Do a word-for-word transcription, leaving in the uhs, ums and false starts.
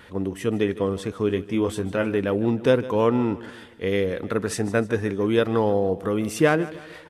conducción del Consejo Directivo Central de la UNTER con eh, representantes del gobierno provincial.